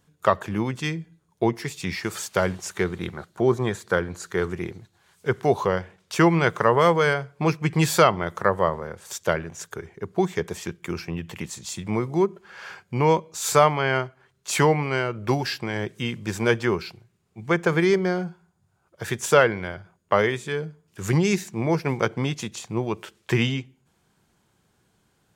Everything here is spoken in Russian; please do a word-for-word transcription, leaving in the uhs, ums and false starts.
как люди, отчасти еще в сталинское время, в позднее сталинское время. Эпоха темная, кровавая, может быть, не самая кровавая в сталинской эпохе, это все-таки уже не тридцать седьмой год, но самая темная, душная и безнадежная. В это время официальная поэзия, в ней можно отметить ну, вот, три